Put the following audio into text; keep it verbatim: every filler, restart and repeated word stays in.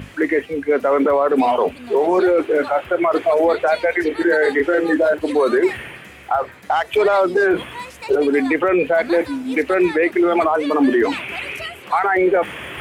அப்ளிகேஷனுக்கு தகுந்தவாறு மாறும். ஒவ்வொரு கஸ்டமருக்கும் ஒவ்வொரு சேட்டலைட் டிஃப்ரெண்ட் இதாக இருக்கும்போது ஆக்சுவலாக வந்து டிஃப்ரெண்ட் சேட்டலைட் டிஃப்ரெண்ட் வெஹிக்கிள் தான் லான்ச் பண்ண முடியும். ஆனால் இங்கே